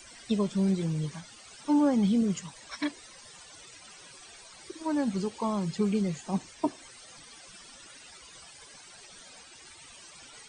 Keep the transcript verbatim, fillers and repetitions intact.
이거 좋은 질문이다. 휴무에는 힘을 줘. 휴무는 무조건 졸린 냈어.